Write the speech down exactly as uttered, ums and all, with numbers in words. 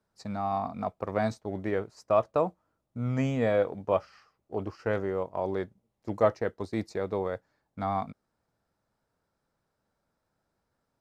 na, na prvenstvu gdje je startao. Nije baš oduševio, ali drugačija je pozicija od ove na